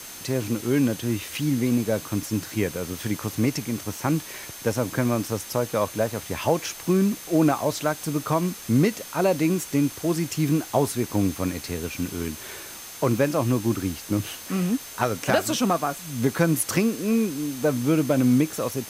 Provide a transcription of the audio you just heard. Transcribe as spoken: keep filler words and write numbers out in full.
ätherischen Ölen natürlich viel weniger konzentriert. Also für die Kosmetik interessant. Deshalb können wir uns das Zeug ja auch gleich auf die Haut sprühen, ohne Ausschlag zu bekommen. Mit allerdings den positiven Auswirkungen von ätherischen Ölen. Und wenn es auch nur gut riecht. Ne? Mhm. Also klar, das ist doch schon mal was. Wir können es trinken. Da würde bei einem Mix aus